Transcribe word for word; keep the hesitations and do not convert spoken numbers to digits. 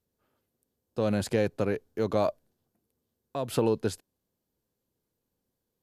toinen skeittari, joka absoluuttisesti